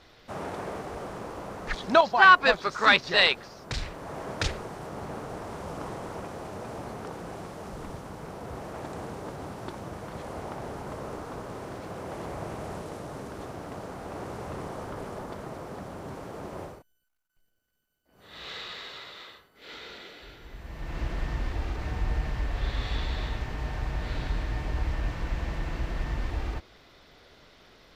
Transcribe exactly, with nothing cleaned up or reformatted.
Nobody Stop it, for Christ's sakes!